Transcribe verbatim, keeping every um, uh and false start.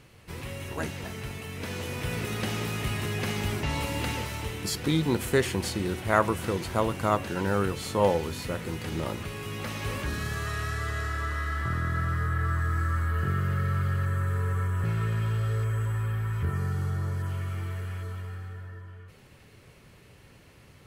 Right back. The speed and efficiency of Haverfield's helicopter and aerial Sol is second to none.